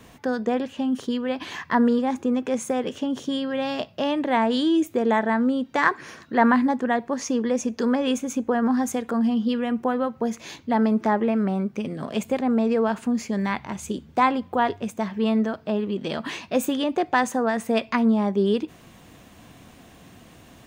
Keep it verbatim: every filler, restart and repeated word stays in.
del jengibre, amigas, tiene que ser jengibre en raíz de la ramita, la más natural posible. Si tú me dices si podemos hacer con jengibre en polvo, pues lamentablemente no. Este remedio va a funcionar así, tal y cual estás viendo el video. El siguiente paso va a ser añadir